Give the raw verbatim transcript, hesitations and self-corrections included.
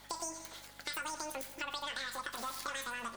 fifty. That's all way things from Harbor Freight. They're not bad actually. A couple of good. They don't last very long,